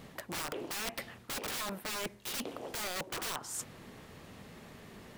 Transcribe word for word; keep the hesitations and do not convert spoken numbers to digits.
Come back, recover, kick, ball, pass.